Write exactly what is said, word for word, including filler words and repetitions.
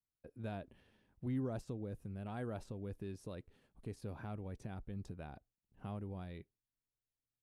that we wrestle with and that I wrestle with is like, okay, so how do I tap into that? How do I